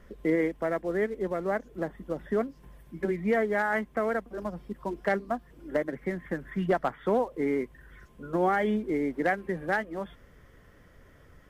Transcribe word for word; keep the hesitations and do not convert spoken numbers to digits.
eh, para poder evaluar la situación. Y hoy día ya a esta hora podemos decir con calma, la emergencia en sí ya pasó, eh, no hay eh, grandes daños.